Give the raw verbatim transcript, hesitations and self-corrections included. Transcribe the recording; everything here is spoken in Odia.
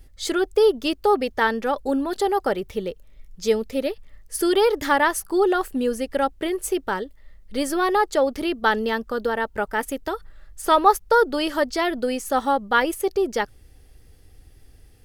ଶ୍ରୁତି ଗୀତୋବିତାନର ଉନ୍ମୋଚନ କରିଥିଲେ, ଯେଉଁଥିରେ ସୁରେର ଧାରା school of ମ୍ୟୁଜିକର principal Rizwana Choudhury ବାନ୍ୟାଙ୍କ ଦ୍ୱାରା ପ୍ରକାଶିତ ସମସ୍ତ ଦୁଇହଜାର ଦୁଇଶହ ବାଇଶଟି ଯାକ